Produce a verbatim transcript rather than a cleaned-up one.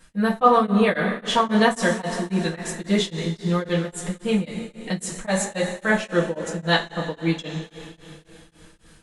In the following year, Shalmaneser had to lead an expedition into northern Mesopotamia and suppress a fresh revolt in that troubled region.